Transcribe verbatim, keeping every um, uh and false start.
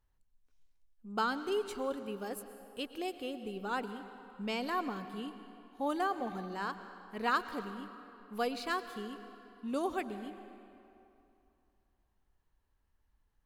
બાંદી છોર દિવસ એટલે કે દિવાળી, મેલા માઘી, હોલા મોહલ્લા, રાખરી, વૈશાખી, લોહડી